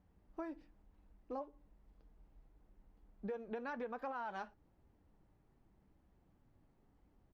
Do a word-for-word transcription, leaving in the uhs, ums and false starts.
เฮ้ยแล้วเดือนเดือนหน้าเดือนมกรานะ